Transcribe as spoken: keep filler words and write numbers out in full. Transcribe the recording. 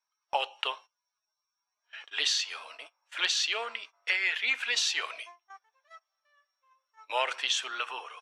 otto. Lessioni, flessioni e riflessioni. Morti sul lavoro.